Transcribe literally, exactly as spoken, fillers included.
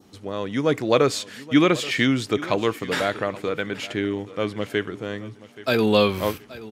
as well. You like let us you let us choose the color for the background for that image too. That was my favorite thing. I love. I